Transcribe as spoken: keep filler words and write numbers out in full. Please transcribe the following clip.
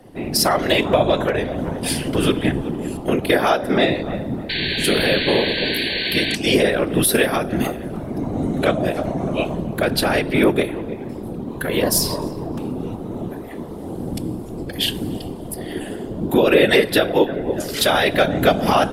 सामने एक बाबा खड़े हैं, बुजुर्ग हैं, उनके हाथ में जो है वो केतली है और दूसरे हाथ में कप है। का चाय पियोगे? का यस। गोरे ने जब वो चाय का कप हाथ